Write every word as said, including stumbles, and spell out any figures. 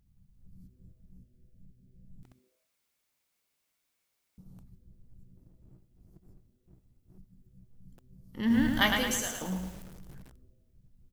Mm-hmm, I think so.